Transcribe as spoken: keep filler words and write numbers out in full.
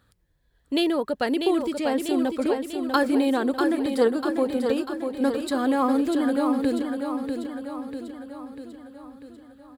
నేను ఒక పని పూర్తి చేయాల్సి ఉన్నప్పుడు, అది నేను అనుకున్నట్టు జరగకపోతుంటే నాకు చాలా ఆందోళనగా ఉంటుంది.